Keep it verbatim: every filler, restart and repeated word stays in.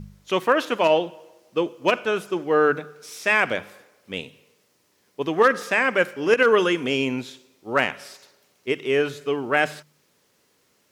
So first of all, the, what does the word Sabbath mean? Well, the word Sabbath literally means rest. It is the rest